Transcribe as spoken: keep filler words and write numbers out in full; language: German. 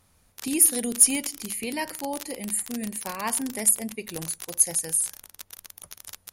Dies reduziert die Fehlerquote in frühen Phasen des Entwicklungsprozesses.